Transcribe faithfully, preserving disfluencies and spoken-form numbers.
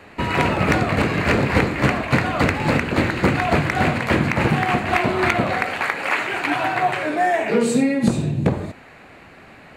There seems